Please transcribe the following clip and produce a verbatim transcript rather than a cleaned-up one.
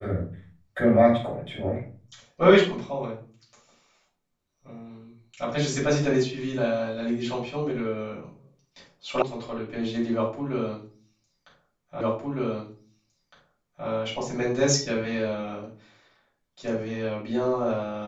que, que le match, quoi, tu vois. Oui, oui, je comprends, ouais. Euh, Après, je sais pas si tu avais suivi la, la Ligue des Champions, mais le sur le entre le P S G et Liverpool, euh, à Liverpool, euh, euh, je pense que c'est Mendes qui avait, euh, qui avait euh, bien, euh,